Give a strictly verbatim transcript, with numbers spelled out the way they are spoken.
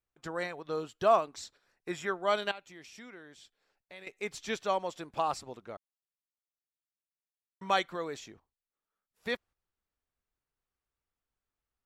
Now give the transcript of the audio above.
Durant with those dunks is you're running out to your shooters, and it's just almost impossible to guard. Micro issue.